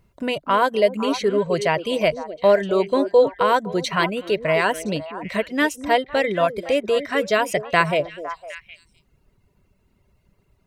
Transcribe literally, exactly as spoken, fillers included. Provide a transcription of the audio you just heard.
में आग लगनी शुरू हो जाती है और लोगों को आग बुझाने के प्रयास में घटनास्थल पर लौटते देखा जा सकता है।